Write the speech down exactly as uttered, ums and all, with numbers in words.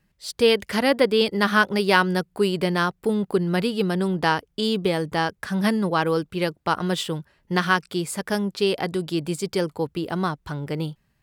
State ꯈꯔꯗꯗꯤ, ꯅꯍꯥꯛꯅ ꯌꯥꯝꯅ ꯀꯨꯏꯗꯅ ꯄꯨꯡ ꯀꯨꯟꯃꯔꯤꯒꯤ ꯃꯅꯨꯡꯗ ꯏꯃꯦꯜꯗ ꯈꯪꯍꯟ ꯋꯥꯔꯣꯜ ꯄꯤꯔꯛꯄ ꯑꯃꯁꯨꯡ ꯅꯍꯥꯛꯀꯤ ꯁꯛꯈꯪꯆꯦ ꯑꯗꯨꯒꯤ ꯗꯤꯖꯤꯇꯦꯜ ꯀꯣꯄꯤ ꯑꯃ ꯐꯪꯒꯅꯤ꯫